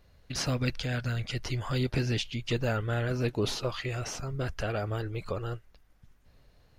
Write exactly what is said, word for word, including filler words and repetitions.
ثابت کرده‌اند که تیم‌های پزشکی که در معرض گستاخی هستند بدتر عمل می‌کنند.